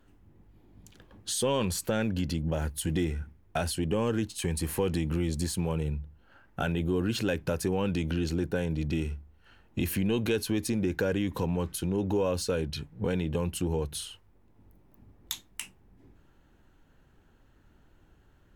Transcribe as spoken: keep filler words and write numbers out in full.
Sun stand gidigba today as we don reach twenty-four degrees this morning and e go reach like thirty-one degrees later in the day. If you no get wetin dey carry you comot to no go outside when e don too hot.